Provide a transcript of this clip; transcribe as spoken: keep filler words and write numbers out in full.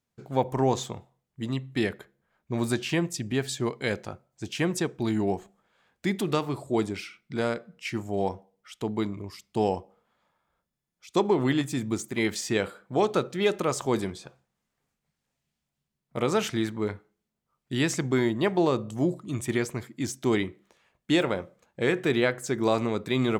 К вопросу, Виннипег, ну вот зачем тебе все это? Зачем тебе плей-офф? Ты туда выходишь для чего? Чтобы, ну что? Чтобы вылететь быстрее всех. Вот ответ, расходимся. Разошлись бы. Если бы не было двух интересных историй. Первая – это реакция главного тренера